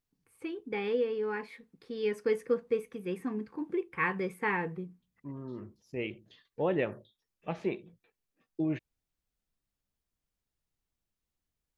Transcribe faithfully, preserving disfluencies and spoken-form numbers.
Sem ideia, eu acho que as coisas que eu pesquisei são muito complicadas, sabe? Hum, sei. Olha, assim, o